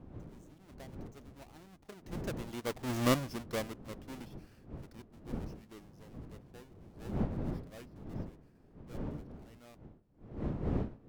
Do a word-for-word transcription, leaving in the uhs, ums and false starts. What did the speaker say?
Damit tatsächlich nur einen Punkt hinter den Leverkusenern, sind damit natürlich im dritten Bundesliga-Saison wieder voll und sollten streichen müssen. Ja, einer